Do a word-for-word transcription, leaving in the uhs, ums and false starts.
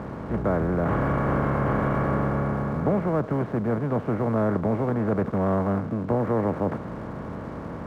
C'est belle. Bonjour à tous et bienvenue dans ce journal. Bonjour Elisabeth Noir. Bonjour Jean-François.